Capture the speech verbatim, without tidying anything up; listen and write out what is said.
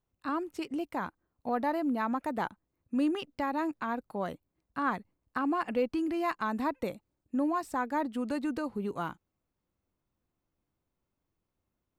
ᱟᱢ ᱪᱮᱫ ᱞᱮᱠᱟ ᱚᱨᱰᱟᱨᱮᱢ ᱧᱟᱢ ᱟᱠᱟᱫᱟ ᱢᱤᱢᱤᱫ ᱴᱟᱲᱟᱝ ᱟᱨ ᱠᱚᱭ, ᱟᱨ ᱟᱢᱟᱜ ᱨᱮᱴᱤᱝ ᱨᱮᱭᱟᱜ ᱟᱫᱷᱟᱨ ᱛᱮ ᱱᱚᱣᱟ ᱥᱟᱜᱟᱲ ᱡᱩᱫᱟᱹ ᱡᱩᱫᱟᱹ ᱦᱩᱭᱩᱜᱼᱟ ᱾